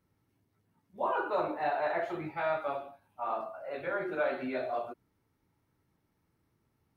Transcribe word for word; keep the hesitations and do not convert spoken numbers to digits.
One of them uh, actually have a, uh, a very good idea of